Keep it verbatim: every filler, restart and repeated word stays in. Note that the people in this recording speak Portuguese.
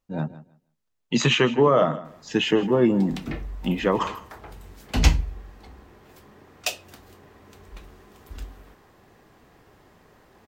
É. E você chegou a. Você chegou aí em, em Jaú?